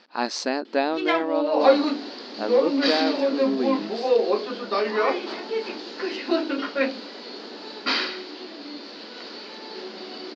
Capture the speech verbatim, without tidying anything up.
I sat down there on a log and looked out through the leaves.